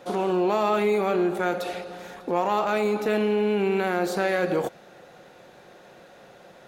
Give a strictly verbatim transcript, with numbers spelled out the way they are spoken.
نصر الله والفتح ورأيت الناس يدخلون